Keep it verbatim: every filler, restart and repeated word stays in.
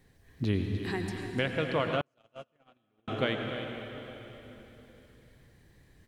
जी हाँ जी मेरा ख्याल तो